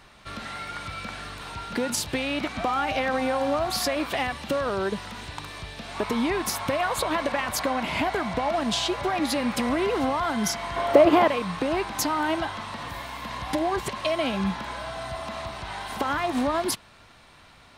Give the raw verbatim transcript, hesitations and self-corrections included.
Good speed by Arriola, safe at third. But the Utes, they also had the bats going. Heather Bowen, she brings in three runs. They had a big-time fourth inning. Five runs.